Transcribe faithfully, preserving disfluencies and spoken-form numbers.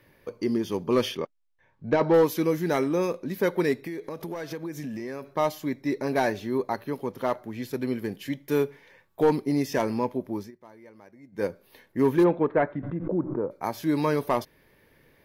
Emerson Blanche là. D'abord, selon le journal là, il fait connaître que l'entourage brésilien pas souhaité engager avec un contrat pour juste deux mille vingt-huit comme initialement proposé par Real Madrid. Ils voulaient un contrat qui pique coûte, assurément une façon